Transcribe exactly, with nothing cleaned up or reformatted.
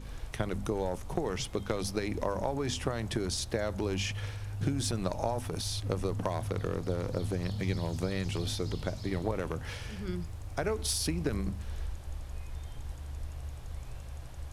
kind of go off course, because they are always trying to establish who's in the office of the prophet or the evan you know evangelist or the you know whatever. Mm-hmm. I don't see them